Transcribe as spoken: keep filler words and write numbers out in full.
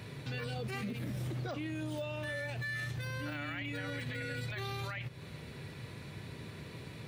You are. Alright, now we're taking this next right.